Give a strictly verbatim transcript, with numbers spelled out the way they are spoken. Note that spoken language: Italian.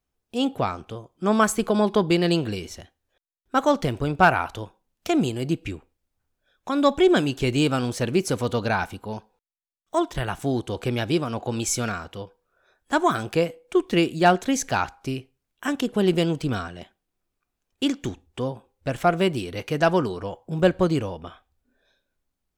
in quanto non mastico molto bene l'inglese, ma col tempo ho imparato che meno è di più. Quando prima mi chiedevano un servizio fotografico, oltre alla foto che mi avevano commissionato, davo anche tutti gli altri scatti, anche quelli venuti male. Il tutto per far vedere che davo loro un bel po' di roba.